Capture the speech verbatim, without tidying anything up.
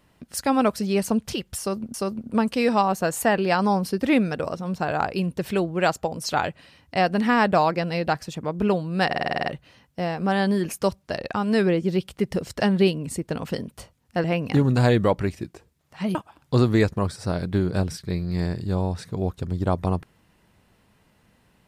ska man också ge som tips. Så, så man kan ju ha så här, sälja annonsutrymme då, som så här, inte Flora sponsrar. Eh, den här dagen är det dags att köpa blommor. Eh, Maria Nilsdotter, ja, nu är det riktigt tufft. En ring sitter nog fint. Eller hänger. Jo, men det här är bra på riktigt. Det här är bra. Och så vet man också så här, du älskling, jag ska åka med grabbarna.